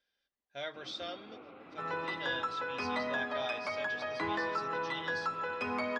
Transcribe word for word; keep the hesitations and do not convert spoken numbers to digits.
However, some "Fucuvina" species lack eyes, such as the species of the genus